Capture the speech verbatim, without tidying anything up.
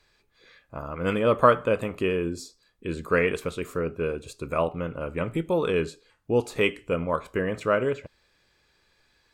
Um, and then the other part that I think is is great, especially for the just development of young people, is we'll take the more experienced riders